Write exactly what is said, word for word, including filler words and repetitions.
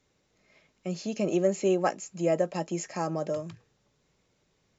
and he can even say what's the other party's car model